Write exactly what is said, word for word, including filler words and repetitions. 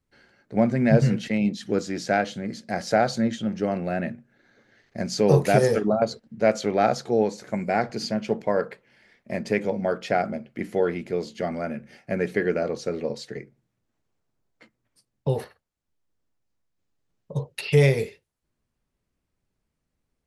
The one thing that hasn't mm-hmm. changed was the assassination assassination of John Lennon. And so okay. that's their last that's their last goal, is to come back to Central Park and take out Mark Chapman before he kills John Lennon. And they figure that'll set it all straight. Oh. Okay.